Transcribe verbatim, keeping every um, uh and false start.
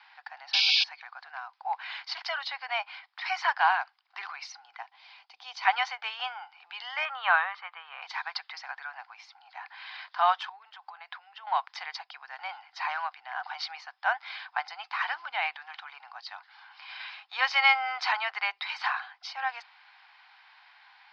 간의 설문조사 결과도 나왔고 실제로 최근에 퇴사가 늘고 있습니다. 특히 자녀 세대인 밀레니얼 세대의 자발적 퇴사가 늘어나고 있습니다. 더 좋은 조건의 동종업체를 찾기보다는 자영업이나 관심이 있었던 완전히 다른 분야에 눈을 돌리는 거죠. 이어지는 자녀들의 퇴사, 치열하게